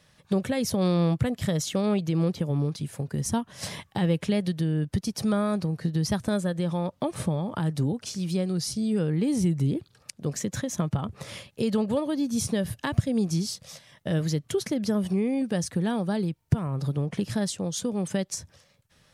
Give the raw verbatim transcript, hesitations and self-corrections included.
Donc là, ils sont en pleine création, ils démontent, ils remontent, ils font que ça, avec l'aide de petites mains, donc de certains adhérents enfants, ados, qui viennent aussi euh, les aider. Donc c'est très sympa. Et donc vendredi dix-neuf après-midi, euh, vous êtes tous les bienvenus parce que là, on va les peindre. Donc les créations seront faites